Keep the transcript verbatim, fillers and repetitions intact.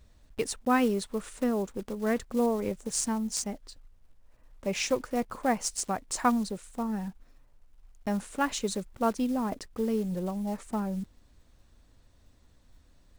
Its waves were filled with the red glory of the sunset. They shook their crests like tongues of fire, and flashes of bloody light gleamed along their foam.